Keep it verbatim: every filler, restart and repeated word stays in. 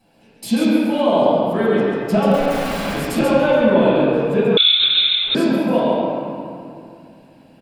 Too full. Freeman, tell, tell everyone. Too full.